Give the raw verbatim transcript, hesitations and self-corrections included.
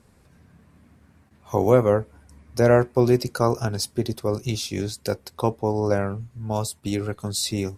However, there are political and spiritual issues that the couple learn must be reconciled.